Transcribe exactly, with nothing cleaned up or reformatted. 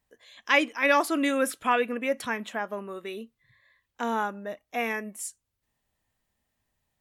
I I also knew it was probably going to be a time travel movie. Um, and